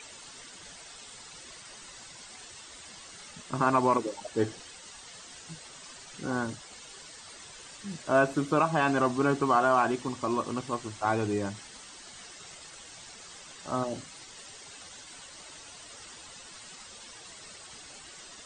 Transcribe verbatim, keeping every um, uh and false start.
انا برضه على فكره. آه. آه، بس بصراحه يعني ربنا يتوب عليا وعليكم ونخلص ونخلص من السعاده دي يعني. اه.